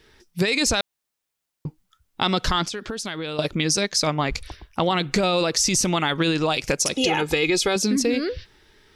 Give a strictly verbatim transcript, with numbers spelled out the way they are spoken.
Vegas, I, I'm a concert person. I really like music. So I'm like, I want to go like see someone I really like that's like yeah. doing a Vegas residency. Mm-hmm.